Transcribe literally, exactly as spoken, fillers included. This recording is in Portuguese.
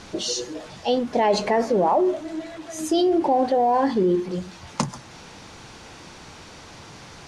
Em traje casual, se encontram ao ar livre.